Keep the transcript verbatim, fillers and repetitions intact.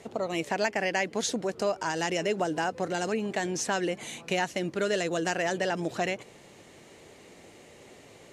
Por organizar la carrera y, por supuesto, al área de igualdad por la labor incansable que hace en pro de la igualdad real de las mujeres.